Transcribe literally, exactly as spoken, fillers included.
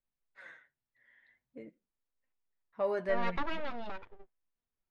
هو ده هو المهم. طبعا